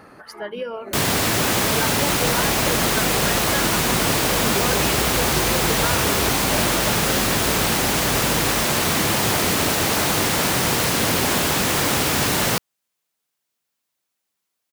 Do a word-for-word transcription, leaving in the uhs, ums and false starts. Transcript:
exterior, la cúpula està coberta amb un cimbori octogonal.